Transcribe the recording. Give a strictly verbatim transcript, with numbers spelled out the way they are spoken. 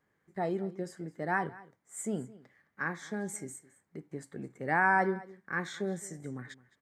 cair um texto literário? Sim, há chances de texto literário, há chances de uma